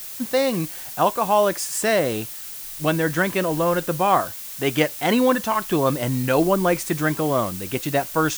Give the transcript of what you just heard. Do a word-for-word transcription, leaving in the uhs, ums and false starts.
thing alcoholics say when they're drinking alone at the bar. They get anyone to talk to them, and no one likes to drink alone. They get you that first